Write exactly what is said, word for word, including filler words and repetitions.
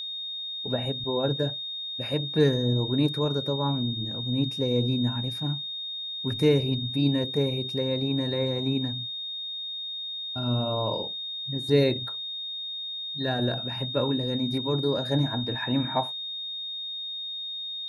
وبحب وردة. بحب أغنية وردة طبعا، أغنية ليالينا، عارفها؟ وتاهت بينا تاهت ليالينا ليالينا. آه. مزاج. لا لا، بحب أوي الأغاني دي برضو، أغاني عبد الحليم حافظ.